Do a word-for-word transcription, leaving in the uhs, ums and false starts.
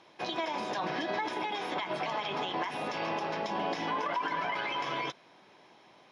吹きガラスの粉末ガラスが使われています。